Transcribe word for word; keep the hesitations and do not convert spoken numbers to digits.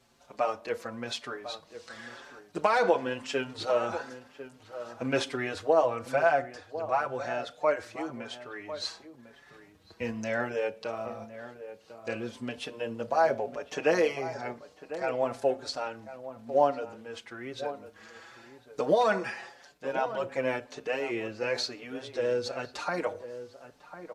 about different mysteries. About different mysteries. The Bible mentions, uh, a mystery as well. In fact, the Bible has quite a few mysteries in there that uh, that is mentioned in the Bible. But today, I kind of want to focus on one of the mysteries. And the one that I'm looking at today is actually used as a title